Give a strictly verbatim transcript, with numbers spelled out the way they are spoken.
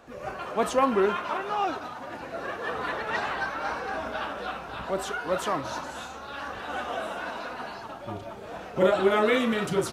What's wrong, bro? I don't know. What's what's wrong? What I, what I really meant was